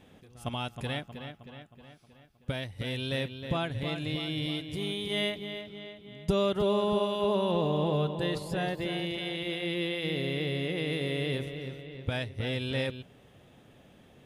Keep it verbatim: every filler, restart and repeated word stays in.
समाज करें। पहले पढ़ लीजिए दुरूद शरीफ, पहले